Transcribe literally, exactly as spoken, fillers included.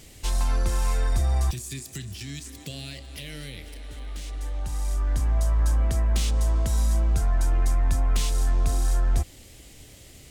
This is produced by Eric.